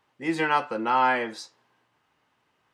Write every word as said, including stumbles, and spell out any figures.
These are not the knives